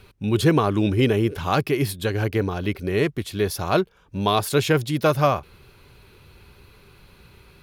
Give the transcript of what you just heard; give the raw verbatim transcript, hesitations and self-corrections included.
مجھے معلوم ہی نہیں تھا کہ اس جگہ کے مالک نے پچھلے سال ماسٹر شیف جیتا تھا!